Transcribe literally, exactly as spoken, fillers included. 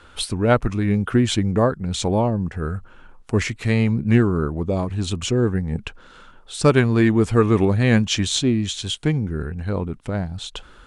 The rapidly increasing darkness alarmed her, for she came nearer without his observing it. Suddenly with her little hand she seized his finger and held it fast.